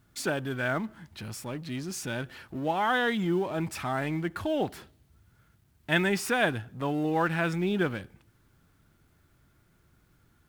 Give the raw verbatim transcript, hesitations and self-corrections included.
said to them, just like Jesus said, "Why are you untying the colt?" And they said, "The Lord has need of it."